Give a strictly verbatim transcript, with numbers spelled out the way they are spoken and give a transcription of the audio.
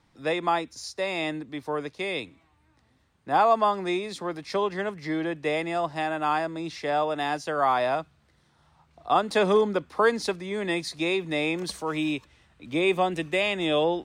they might stand before the king. Now among these were the children of Judah, Daniel, Hananiah, Mishael, and Azariah, unto whom the prince of the eunuchs gave names, for he gave unto Daniel